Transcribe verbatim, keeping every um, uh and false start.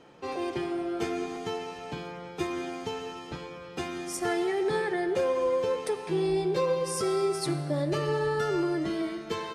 Sayonara no toki no shizuka na